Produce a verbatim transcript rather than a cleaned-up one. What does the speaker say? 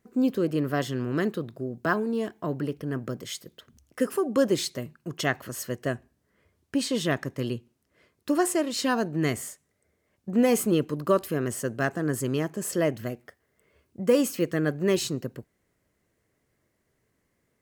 нито един важен момент от глобалния облик на бъдещето. Какво бъдеще очаква света? Пише Жак Атали. Това се решава днес. Днес ние подготвяме съдбата на Земята след век. Действията на днешните поколения